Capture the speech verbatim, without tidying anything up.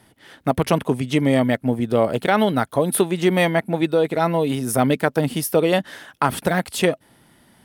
Na początku widzimy ją, jak mówi do ekranu, na końcu widzimy ją, jak mówi do ekranu i zamyka tę historię, a w trakcie